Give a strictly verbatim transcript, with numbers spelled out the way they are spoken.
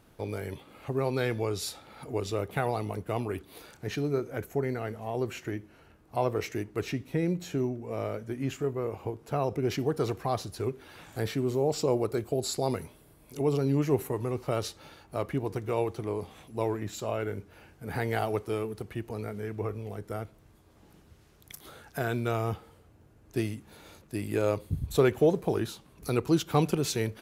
Name. Her real name was was uh, Caroline Montgomery, and she lived at forty-nine Olive Street, Oliver Street. But she came to uh, the East River Hotel because she worked as a prostitute, and she was also what they called slumming. It wasn't unusual for middle-class uh, people to go to the Lower East Side and and hang out with the with the people in that neighborhood and like that. And uh, the the uh, so they called the police, and the police come to the scene.